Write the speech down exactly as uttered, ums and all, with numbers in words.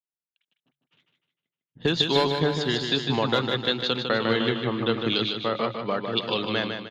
His work has received modern attention primarily from the philosopher of Bertell Ollman.